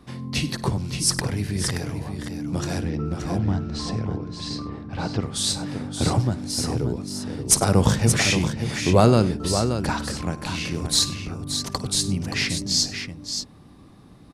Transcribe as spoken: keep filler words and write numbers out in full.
თითქომაც კრივიღერო მღერენ რომანსეროს რადროს რომანსეროს წყარო ხევში ვალალებს გაქრა გიოცნიოც მკოცნი მე შენს